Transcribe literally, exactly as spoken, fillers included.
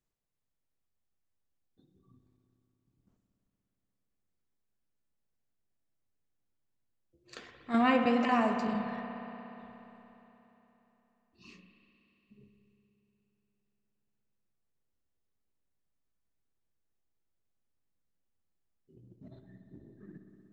Ai, verdade.